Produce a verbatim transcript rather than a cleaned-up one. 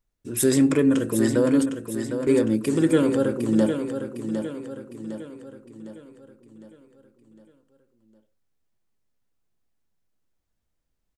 Usted siempre me recomienda buenas, dígame, ¿qué película me puede recomendar?